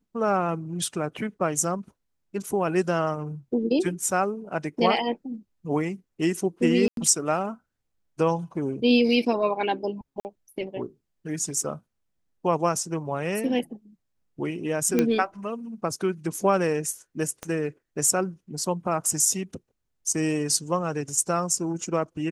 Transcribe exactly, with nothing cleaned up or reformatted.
la musculature, par exemple, il faut aller dans Oui, une salle de adéquate, la- oui, et il faut payer oui, pour cela. Donc, euh, oui, oui, il faut avoir un abonnement, c'est vrai. oui, oui, c'est ça. Il faut avoir assez de C'est moyens, vrai. c'est vrai. oui, et assez de Mhm. temps même, parce que des fois, les, les, les, les salles ne sont pas accessibles. C'est souvent à des distances où tu dois payer